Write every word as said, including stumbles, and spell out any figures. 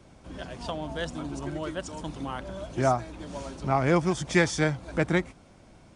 Ja, ik zal mijn best doen om er een mooie wedstrijd van te maken. Ja, nou heel veel succes, Patrick.